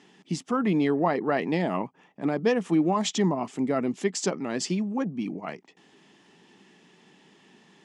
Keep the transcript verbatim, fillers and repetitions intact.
He's pretty near white right now, and I bet if we washed him off and got him fixed up nice, he would be white.